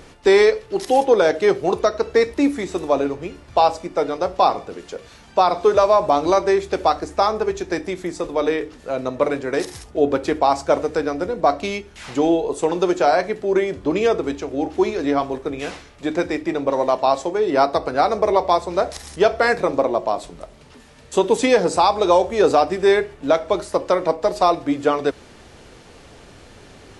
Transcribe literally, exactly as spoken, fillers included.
ਤੇ ਉਤੋਂ ਤੋਂ ਲੈ ਕੇ ਹੁਣ ਤੱਕ ਤੇਤੀ ਫੀਸਦ ਵਾਲੇ ਨੂੰ ਹੀ ਪਾਸ ਕੀਤਾ ਜਾਂਦਾ ਭਾਰਤ ਦੇ ਵਿੱਚ। ਭਾਰਤ ਤੋਂ ਇਲਾਵਾ ਬੰਗਲਾਦੇਸ਼ ਤੇ ਪਾਕਿਸਤਾਨ ਦੇ ਵਿੱਚ ਤੇਤੀ ਫੀਸਦ ਵਾਲੇ ਨੰਬਰ ਨੇ ਜਿਹੜੇ ਉਹ ਬੱਚੇ ਪਾਸ ਕਰ ਦਿੱਤੇ ਜਾਂਦੇ ਨੇ। ਬਾਕੀ ਜੋ ਸੁਣਨ ਦੇ ਵਿੱਚ ਆਇਆ ਕਿ ਪੂਰੀ ਦੁਨੀਆ ਦੇ ਵਿੱਚ ਹੋਰ ਕੋਈ ਅਜਿਹਾ ਮੁਲਕ ਨਹੀਂ ਹੈ ਜਿੱਥੇ ਤੇਤੀ ਨੰਬਰ ਵਾਲਾ ਪਾਸ ਹੋਵੇ, ਜਾਂ ਤਾਂ ਪੰਜਾਹ ਨੰਬਰ ਵਾਲਾ ਪਾਸ ਹੁੰਦਾ ਜਾਂ ਪੈਂਹਠ ਨੰਬਰ ਵਾਲਾ ਪਾਸ ਹੁੰਦਾ। ਸੋ ਤੁਸੀਂ ਇਹ ਹਿਸਾਬ ਲਗਾਓ ਕਿ ਆਜ਼ਾਦੀ ਦੇ ਲਗਭਗ ਸੱਤਰ ਅਠੱਤਰ ਸਾਲ ਬੀਤ ਜਾਣ ਦੇ